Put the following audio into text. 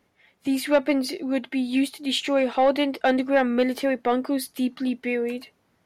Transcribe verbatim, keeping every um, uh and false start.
These weapons would be used to destroy hardened underground military bunkers deeply buried.